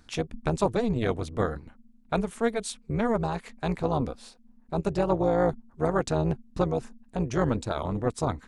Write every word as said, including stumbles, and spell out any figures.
ship Pennsylvania was burned, and the frigates Merrimac and Columbus, and the Delaware, Raritan, Plymouth, and Germantown were sunk.